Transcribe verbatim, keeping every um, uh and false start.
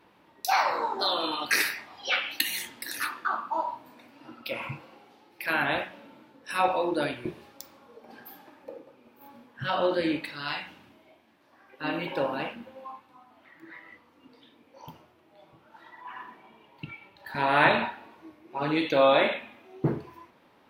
Okay. Kai, how old are you? How old are you, Kai? Bao nhiêu tuổi? Kai, bao nhiêu tuổi?